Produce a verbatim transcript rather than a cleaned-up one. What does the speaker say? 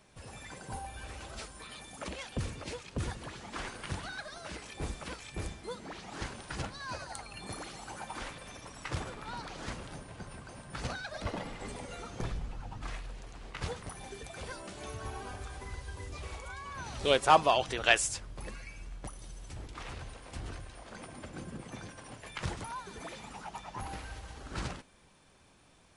So, jetzt haben wir auch den Rest.